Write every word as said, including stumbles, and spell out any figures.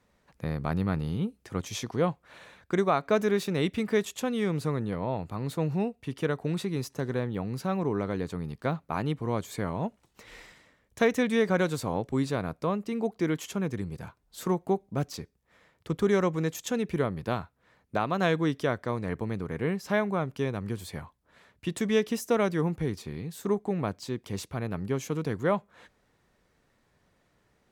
네, 많이 많이 들어주시고요. 그리고 아까 들으신 에이핑크의 추천 이유 음성은요, 방송 후 비키라 공식 인스타그램 영상으로 올라갈 예정이니까 많이 보러 와주세요. 타이틀 뒤에 가려져서 보이지 않았던 띵곡들을 추천해드립니다. 수록곡 맛집. 도토리 여러분의 추천이 필요합니다. 나만 알고 있기 아까운 앨범의 노래를 사연과 함께 남겨주세요. 비투비의 키스 더 라디오 홈페이지 수록곡 맛집 게시판에 남겨주셔도 되고요.